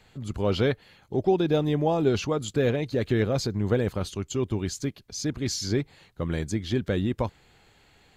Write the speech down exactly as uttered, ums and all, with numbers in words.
du projet. Au cours des derniers mois, le choix du terrain qui accueillera cette nouvelle infrastructure touristique s'est précisé, comme l'indique Gilles Payet, porte